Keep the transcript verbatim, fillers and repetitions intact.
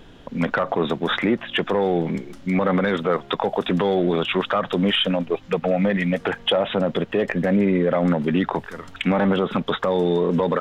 nekako zaposliti, čeprav moram reči, da tako kot je bilo v štartu mišljeno, da, da bomo imeli nekaj časa na pretek, ga ni ravno veliko, ker moram reči, da sem postal dobra